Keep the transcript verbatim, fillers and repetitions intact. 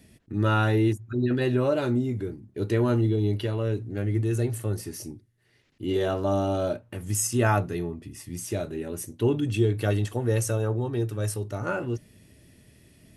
Mas a minha melhor amiga, eu tenho uma amiga minha que ela, minha amiga desde a infância, assim. E ela é viciada em One Piece, viciada. E ela, assim, todo dia que a gente conversa, ela em algum momento vai soltar. Ah,